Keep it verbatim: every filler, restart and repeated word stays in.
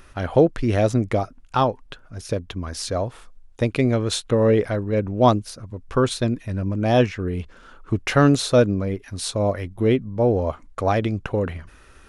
I hope he hasn't got out, I said to myself, thinking of a story I read once of a person in a menagerie who turned suddenly and saw a great boa gliding toward him.